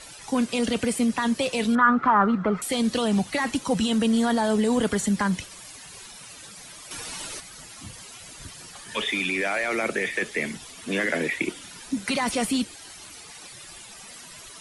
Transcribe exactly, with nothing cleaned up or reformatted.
con el representante Hernán Cadavid del Centro Democrático. Bienvenido a la W, representante. Posibilidad de hablar de este tema. Muy agradecido. Gracias. Y